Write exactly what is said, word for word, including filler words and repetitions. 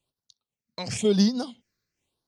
orpheline,